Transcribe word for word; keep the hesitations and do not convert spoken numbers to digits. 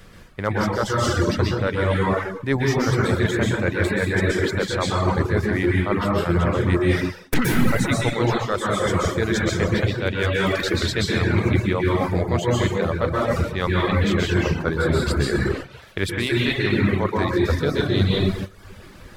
En ambos casos, el equipo sanitario de uso en las estaciones sanitarias diarias debe estar examen de protección civil a los ciudadanos de Madrid, así como en sus casos las asociaciones de la gente sanitaria que se presenten en el municipio como consecuencia de la participación en misiones humanitarias del exterior. El expediente tiene un importe de licitación de